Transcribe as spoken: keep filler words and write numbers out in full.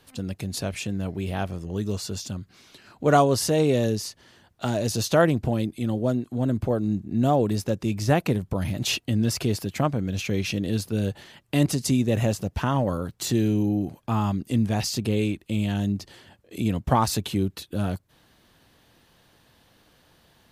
and the conception that we have of the legal system. What I will say is, uh, as a starting point, you know, one one important note is that the executive branch, in this case the Trump administration, is the entity that has the power to um, investigate and, you know, prosecute uh